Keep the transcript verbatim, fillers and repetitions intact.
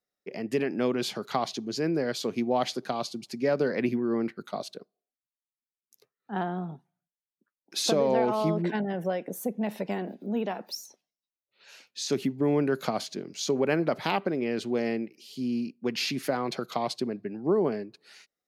and didn't notice her costume was in there. So he washed the costumes together and he ruined her costume. Oh. So, so these are all he, kind of like significant lead ups. So he ruined her costume. So what ended up happening is when he, when she found her costume had been ruined,